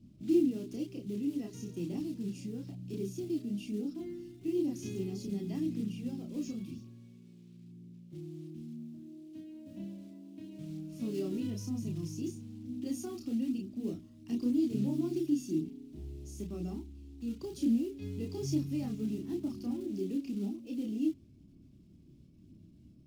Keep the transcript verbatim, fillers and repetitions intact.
Bibliothèque de l'Université d'Agriculture et de Sylviculture, l'Université nationale d'agriculture aujourd'hui. Fondé en mille neuf cent cinquante-six, le Centre Lundin-Court a connu des moments difficiles. Cependant, il continue de conserver un volume important de documents et de livres